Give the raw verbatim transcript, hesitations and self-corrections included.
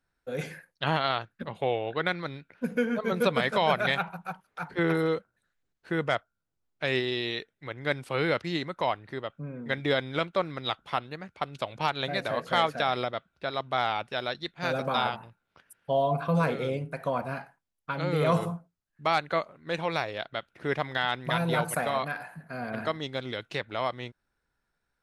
เอ้ย อ่าอ่าโอ้โหก็นั่นมันนั่นมันสมัยก่อนไงคือคือแบบไอเหมือนเงินเฟ้ออะพี่เมื่อก่อนคือแบบอืมเงินเดือนเริ่มต้นมันหลักพันใช่ไหมพันสองพันอะไรใช่ใช่เงี้ยแต่ว่าข้าวใช่ใช่จานละแบบจานละบาทจานละยี่สิบห้าสตาจานละบาทงค์ทองเท่าเไหร่เองออแต่ก่อนอะพัเออนเดียวบ้านก็ไม่เท่าไหร่อ่ะแบบคือทำงานงานบ้านหลักแสเดียวมันก็นอะอ่ามันก็มีเงินเหลือเก็บแล้วอ่ะมี